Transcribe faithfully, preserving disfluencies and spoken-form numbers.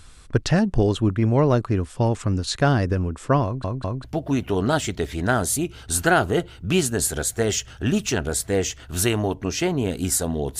But tadpoles would be more likely to fall from the sky than would frogs. По които нашите финанси, здраве, бизнес растеж, личен растеж, взаимоотношения и самооценка